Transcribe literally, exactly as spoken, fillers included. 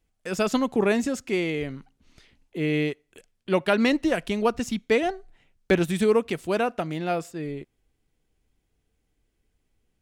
O sea, son ocurrencias que eh, localmente aquí en Guate sí pegan, pero estoy seguro que fuera también las... Eh,